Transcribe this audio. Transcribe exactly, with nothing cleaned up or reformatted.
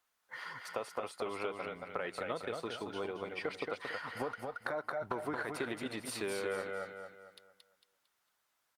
Стас просто уже там про эти ноты, я слышал, говорил вам еще что-то. Вот, вот как бы вы хотели видеть